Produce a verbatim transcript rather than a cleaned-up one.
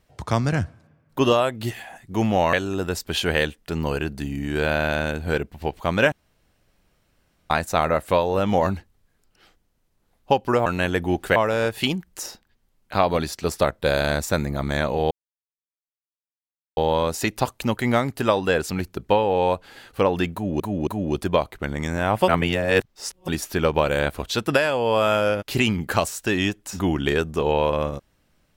på kammeret. God dag, god morgen. Det spørs jo helt når du eh, hører på popkammeret. Nei, så er det i hvert fall morgen. Håper du har en eller god kveld. Har det fint? Jeg har bare lyst til å starte sendinga med å og si takk nok en gang til alle dere som lytter på, og for alle de gode, gode, gode tilbakemeldingene jeg har fått. Jeg har lyst til å bare fortsette det, og kringkaste ut godlyd og